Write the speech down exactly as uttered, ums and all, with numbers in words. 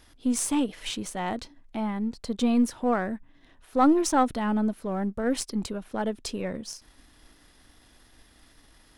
"He's safe," she said, and, to Jane's horror, flung herself down on the floor and burst into a flood of tears.